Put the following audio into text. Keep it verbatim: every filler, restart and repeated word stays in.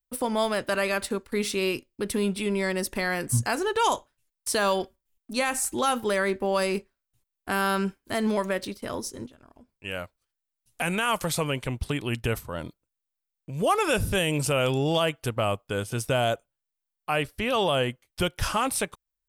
beautiful moment that I got to appreciate between Junior and his parents as an adult. So yes, love Larry Boy, um, and more VeggieTales in general. Yeah. And now for something completely different. One of the things that I liked about this is that I feel like the consequence